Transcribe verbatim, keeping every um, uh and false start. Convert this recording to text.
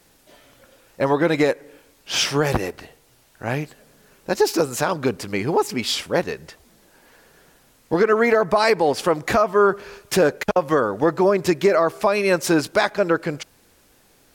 And we're going to get shredded, right? That just doesn't sound good to me. Who wants to be shredded? We're going to read our Bibles from cover to cover. We're going to get our finances back under control.